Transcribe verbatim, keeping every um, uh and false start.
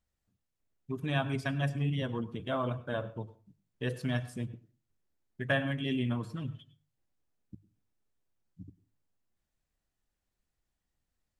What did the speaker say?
उसने अभी संन्यास ले लिया बोल के, क्या लगता है आपको? टेस्ट मैच से रिटायरमेंट ले ली ना उसने।